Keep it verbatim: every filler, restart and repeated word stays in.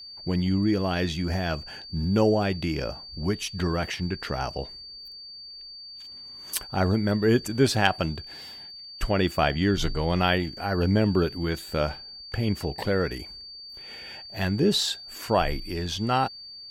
when you realize you have no idea which direction to travel. I remember it. This happened twenty-five years ago, and I, I remember it with uh, painful clarity. And this fright is not